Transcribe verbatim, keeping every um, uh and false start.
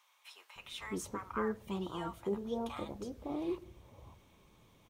few pictures from our video for the weekend.